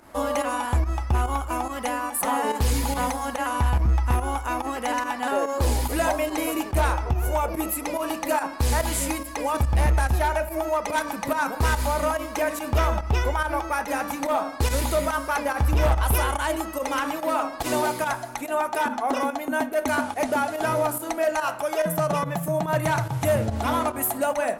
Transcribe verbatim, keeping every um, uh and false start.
Petit Molika, head the shit, want to head that shadow for one back to back. My for running, get you gum. Come on, up by that you are. Don't go back that you are. As I ride, come on, you are. Kinowaka, Kinowaka, or Romina Deka, and Damila was Sumela, Koya, Romi for Maria. Yeah, I'm a bit slower.